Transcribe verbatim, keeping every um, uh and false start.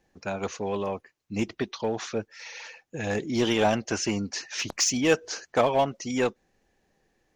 dieser Vorlage nicht betroffen. Äh, ihre Renten sind fixiert, garantiert.